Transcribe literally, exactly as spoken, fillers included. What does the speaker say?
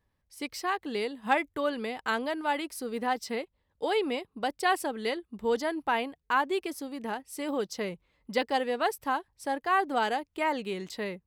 शिक्षाक लेल हर टोलमे आँगनवाड़ीक सुविधा छै, ओहिमे बच्चासब लेल भोजन पानि आदि के सुविधा सेहो छै जकर व्यवस्था सरकार द्वारा कयल गेल छै।